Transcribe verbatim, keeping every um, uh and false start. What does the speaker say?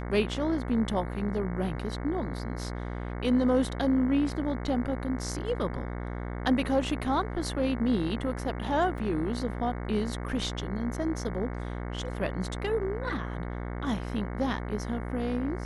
Rachel has been talking the rankest nonsense, in the most unreasonable temper conceivable, and because she can't persuade me to accept her views of what is Christian and sensible, she threatens to go mad. I think that is her phrase.